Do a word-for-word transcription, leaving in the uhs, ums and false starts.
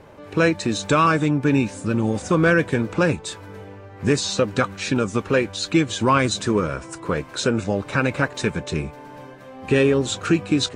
Plate is diving beneath the North American plate. This subduction of the plates gives rise to earthquakes and volcanic activity. Gales Creek is